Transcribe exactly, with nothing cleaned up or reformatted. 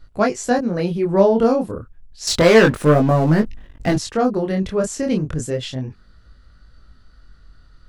Quite suddenly he rolled over, stared for a moment, and struggled into a sitting position.